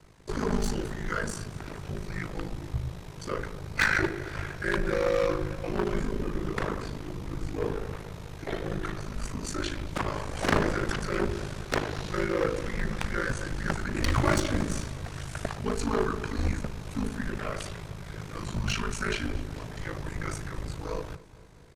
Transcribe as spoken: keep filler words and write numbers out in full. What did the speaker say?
put on the soul for you guys. Hopefully it won't suck. And uh, I'm always a little bit of art as well. You know, when it comes to this little session. Um, always had a good time. But uh, to be here with you guys, if you guys have any questions whatsoever, please feel free to ask. That was a little short session.